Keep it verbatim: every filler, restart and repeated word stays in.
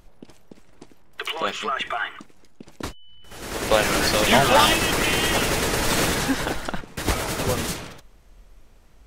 Deploying flashbang. Deploying myself.